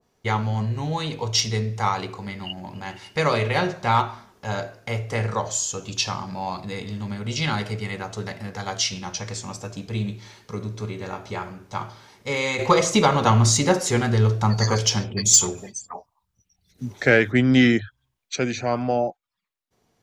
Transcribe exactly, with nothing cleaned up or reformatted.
siamo noi occidentali come nome, però in realtà eh, è Tè Rosso, diciamo, eh, il nome originale che viene dato da- dalla Cina, cioè che sono stati i primi produttori della pianta. E questi vanno da un'ossidazione dell'ottanta per cento in su. Ok, quindi, cioè, diciamo.